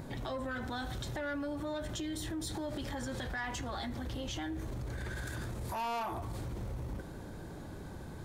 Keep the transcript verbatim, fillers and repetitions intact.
overlooked the removal of Jews from school because of the gradual implication? Uh,